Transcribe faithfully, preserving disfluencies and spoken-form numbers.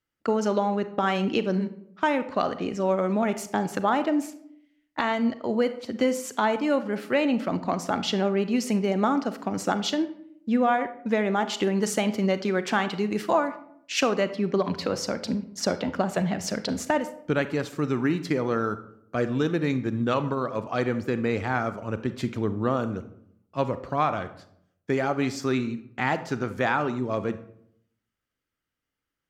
goes along with buying even higher qualities or more expensive items. And with this idea of refraining from consumption or reducing the amount of consumption, you are very much doing the same thing that you were trying to do before, show that you belong to a certain certain class and have certain status. But I guess for the retailer, by limiting the number of items they may have on a particular run of a product, they obviously add to the value of it